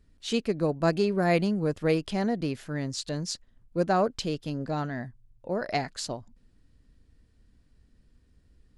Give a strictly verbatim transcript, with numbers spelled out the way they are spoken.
She could go buggy riding with Ray Kennedy, for instance, without taking Gunner or Axel.